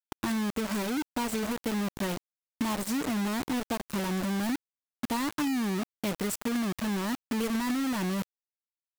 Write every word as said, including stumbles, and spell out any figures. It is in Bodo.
आं दहाय बाजै हटेलनिफ्राय नारजि अमा अर्डार खालामदोंमोन। दा आंनि एड्रेसखौ नोंथाङा लिरनानै लानो